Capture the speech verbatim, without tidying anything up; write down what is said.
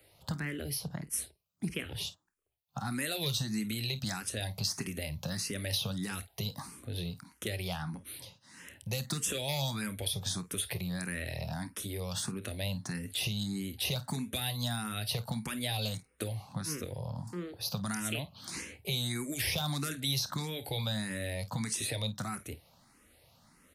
Molto bello questo pezzo, mi piace. A me la voce di Billy piace anche stridente, eh? Si è messo agli atti, così chiariamo. Detto ciò, non posso che sottoscrivere anch'io assolutamente. Ci, ci accompagna ci accompagna a letto questo, mm. questo brano, sì. E usciamo dal disco come, come ci siamo entrati.